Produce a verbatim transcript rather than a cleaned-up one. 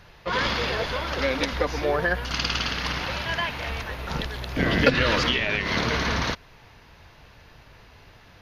We're gonna do a couple more here. Yeah, there you go.